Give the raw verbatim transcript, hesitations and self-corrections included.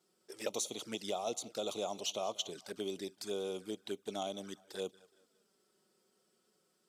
wird das vielleicht medial zum Teil ein bisschen anders dargestellt. Eben weil dort äh, wird jemand einer mit äh,